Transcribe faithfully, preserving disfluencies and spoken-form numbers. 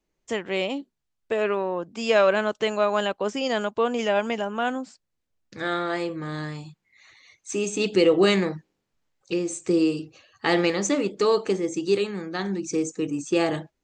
Cerré, pero di ahora no tengo agua en la cocina, no puedo ni lavarme las manos. Ay, mae. Sí, sí, pero bueno, este, al menos evitó que se siguiera inundando y se desperdiciara.